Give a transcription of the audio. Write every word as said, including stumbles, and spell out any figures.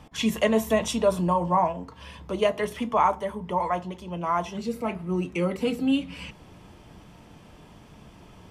She's innocent. She does no wrong. But yet there's people out there who don't like Nicki Minaj, and it just like really irritates me.